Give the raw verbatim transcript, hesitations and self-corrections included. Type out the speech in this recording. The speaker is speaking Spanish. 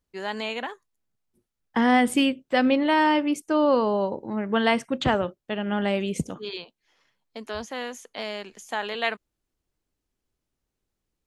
Viuda Negra. Ah, sí, también la he visto, bueno, la he escuchado, pero no la he visto. Sí. Entonces, él- sale la